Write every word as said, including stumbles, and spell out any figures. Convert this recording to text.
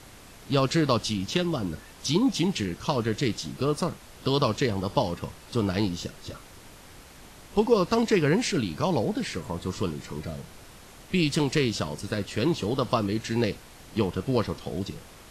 要知道几千万呢，仅仅只靠着这几个字儿得到这样的报酬就难以想象。不过当这个人是李高楼的时候就顺理成章了，毕竟这小子在全球的范围之内有着多少仇家。